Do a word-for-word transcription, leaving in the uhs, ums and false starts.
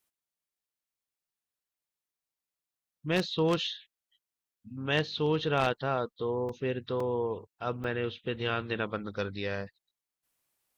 मैं सोच मैं सोच रहा था तो फिर तो अब मैंने उस पे ध्यान देना बंद कर दिया है।